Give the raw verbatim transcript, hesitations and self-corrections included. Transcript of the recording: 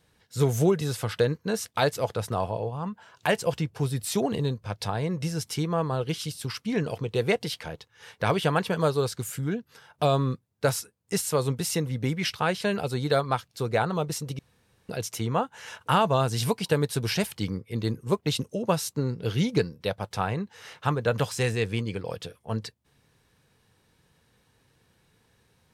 sowohl dieses Verständnis als auch das Know-how haben, als auch die Position in den Parteien, dieses Thema mal richtig zu spielen, auch mit der Wertigkeit. Da habe ich ja manchmal immer so das Gefühl, ähm, das ist zwar so ein bisschen wie Babystreicheln, also jeder macht so gerne mal ein bisschen Digitalisierung als Thema, aber sich wirklich damit zu beschäftigen, in den wirklichen obersten Riegen der Parteien, haben wir dann doch sehr, sehr wenige Leute. Und